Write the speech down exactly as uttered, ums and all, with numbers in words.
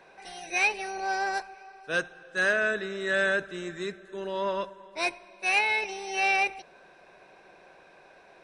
زجرا فالتاليات ذكرا